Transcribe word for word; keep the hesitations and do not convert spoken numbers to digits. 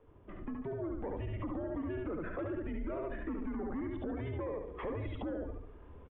Todo Pacífico Comunista, hay actividad en Ciudad Juárez, Colima, Jalisco.